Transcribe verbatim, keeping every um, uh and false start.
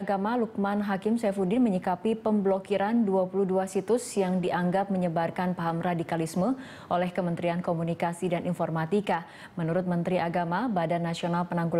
Agama Lukman Hakim Saifuddin menyikapi pemblokiran dua puluh dua situs yang dianggap menyebarkan paham radikalisme oleh Kementerian Komunikasi dan Informatika. Menurut Menteri Agama, Badan Nasional Penanggulangan